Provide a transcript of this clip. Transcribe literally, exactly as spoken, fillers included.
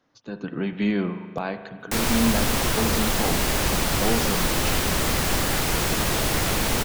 Start the review by concluding that the closing hold was also reached.